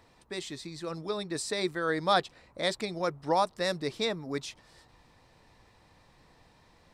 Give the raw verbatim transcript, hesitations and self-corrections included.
Suspicious. He's unwilling to say very much, asking what brought them to him, which